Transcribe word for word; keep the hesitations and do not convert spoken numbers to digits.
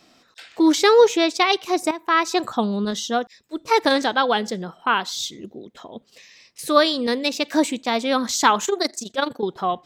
古生物学家一开始在发现恐龙的时候，不太可能找到完整的化石骨头，所以呢，那些科学家就用少数的几根骨头